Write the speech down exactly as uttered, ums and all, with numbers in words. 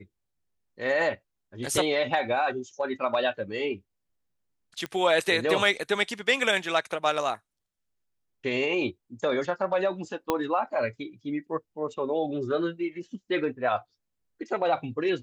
É, a gente Essa, tem R H, a gente pode trabalhar também, tipo, é, tem, tem entendeu? uma, tem uma equipe bem grande lá que trabalha lá. Tem. Então, eu já trabalhei em alguns setores lá, cara, que, que me proporcionou alguns anos de, de sossego, entre aspas. Porque trabalhar com preso,